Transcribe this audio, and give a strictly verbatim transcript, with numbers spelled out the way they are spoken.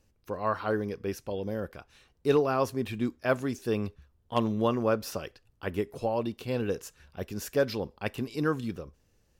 for our hiring at Baseball America. It allows me to do everything on one website. I get quality candidates. I can schedule them. I can interview them.